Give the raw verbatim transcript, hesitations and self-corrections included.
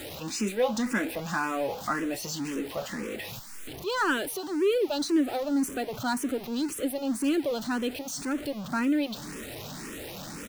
And she's real different from how Artemis is usually portrayed. Yeah, so the reinvention of Artemis by the classical Greeks is an example of how they constructed binary